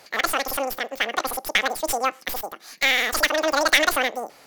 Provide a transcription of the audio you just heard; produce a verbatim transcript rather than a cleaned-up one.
una persona che si somministra un farmaco e poi si parla di suicidio assistito. Eh, c'è una fondamentalmente una persona di